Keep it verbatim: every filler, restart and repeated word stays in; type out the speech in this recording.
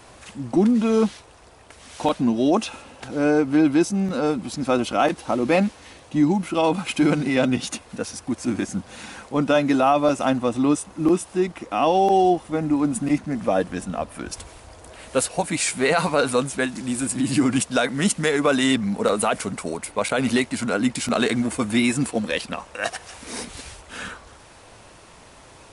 Gunde Kottenroth äh, will wissen, äh, beziehungsweise schreibt, hallo Ben, die Hubschrauber stören eher nicht. Das ist gut zu wissen. Und dein Gelaber ist einfach lust, lustig, auch wenn du uns nicht mit Waldwissen abfüllst. Das hoffe ich schwer, weil sonst werdet ihr dieses Video nicht, lang, nicht mehr überleben oder seid schon tot. Wahrscheinlich liegt ihr schon, liegt ihr schon alle irgendwo verwesen vom Rechner.